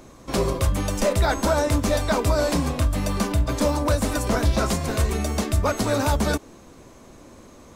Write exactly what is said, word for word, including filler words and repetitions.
Take our wine, take our wine. Don't waste this precious time. What will happen?